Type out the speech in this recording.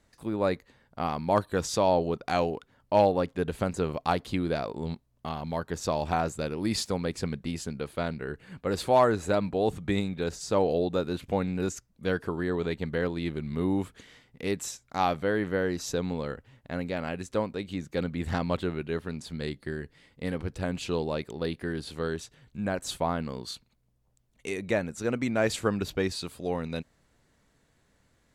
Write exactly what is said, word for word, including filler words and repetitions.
basically like uh, Marc Gasol without all like the defensive I Q that uh, Marc Gasol has, that at least still makes him a decent defender. But as far as them both being just so old at this point in this their career where they can barely even move, it's uh, very, very similar. And again, I just don't think he's going to be that much of a difference maker in a potential like Lakers versus Nets finals. Again, it's going to be nice for him to space the floor and then